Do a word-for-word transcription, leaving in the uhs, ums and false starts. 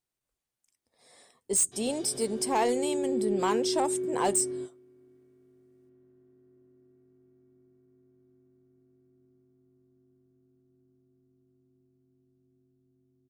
Es dient den teilnehmenden Mannschaften als